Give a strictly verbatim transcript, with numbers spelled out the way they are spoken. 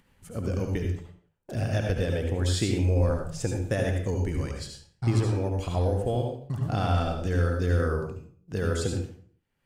of the opiate uh, epidemic, and we're seeing more synthetic opioids. These are more powerful. Uh, they're they're they're